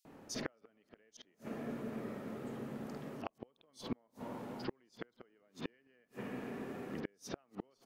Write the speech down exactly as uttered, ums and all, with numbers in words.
skazanih reči. A potom smo čuli Sveto evanđelje gdje je sam Gospod